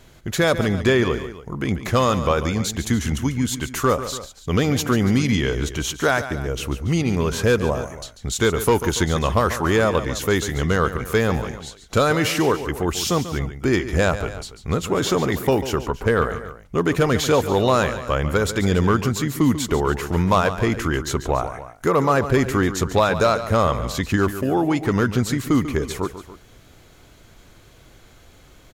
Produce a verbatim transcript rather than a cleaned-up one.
It's happening daily. We're being conned by the institutions we used to trust. The mainstream media is distracting us with meaningless headlines instead of focusing on the harsh realities facing American families. Time is short before something big happens, and that's why so many folks are preparing. They're becoming self-reliant by investing in emergency food storage from My Patriot Supply. Go to my patriot supply dot com and secure four-week emergency food kits for...